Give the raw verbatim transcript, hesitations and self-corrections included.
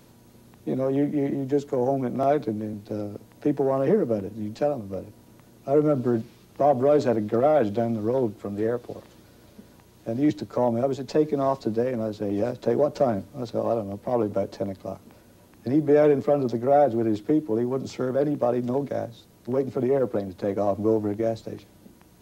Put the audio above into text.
You know, you, you, you just go home at night and, and uh, people want to hear about it. You tell them about it. I remember Bob Royce had a garage down the road from the airport. And he used to call me. I was taking off today, and I'd say, yeah, take what time? I said, oh, I don't know, probably about ten o'clock. And he'd be out in front of the garage with his people. He wouldn't serve anybody, no gas, waiting for the airplane to take off and go over to a gas station.